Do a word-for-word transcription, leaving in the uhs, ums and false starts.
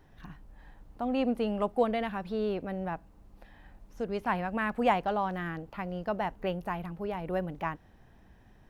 ค่ะต้องรีบจริงรบกวนด้วยนะคะพี่มันแบบสุดวิสัยมากๆผู้ใหญ่ก็รอนานทางนี้ก็แบบเกรงใจทางผู้ใหญ่ด้วยเหมือนกัน